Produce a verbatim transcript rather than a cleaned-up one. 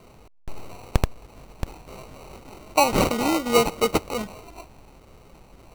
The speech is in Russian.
Пошли вертиться.